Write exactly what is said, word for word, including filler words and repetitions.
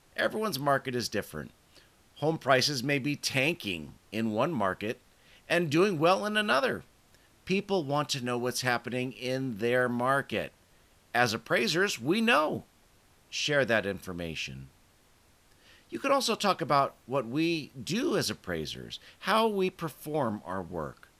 Everyone's market is different. Home prices may be tanking in one market and doing well in another. People want to know what's happening in their market. As appraisers, we know. Share that information. You could also talk about what we do as appraisers, how we perform our work.